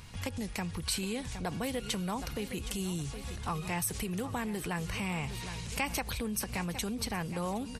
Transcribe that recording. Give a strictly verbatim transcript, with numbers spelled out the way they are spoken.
កិច្ចនៅកម្ពុជាដើម្បីរឹតចំណងទ្វេភាគីអង្គការសិទ្ធិមនុស្សបានលើកឡើងថាការចាប់ខ្លួនសកម្មជនច្រើនដង